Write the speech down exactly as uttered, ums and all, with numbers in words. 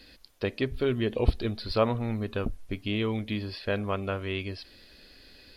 Der Gipfel wird oft im Zusammenhang mit der Begehung dieses Fernwanderweges